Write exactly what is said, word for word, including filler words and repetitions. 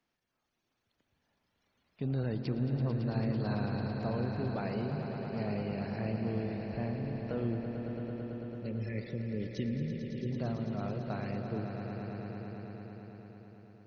Kính thưa thầy chúng, hôm nay là tối thứ Bảy, ngày hai mươi tháng tư năm hai không một chín. Chúng ta đang ở tại tu